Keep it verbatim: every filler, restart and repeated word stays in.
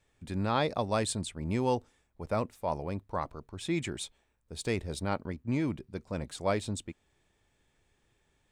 deny a license renewal without following proper procedures. The state has not renewed the clinic's license because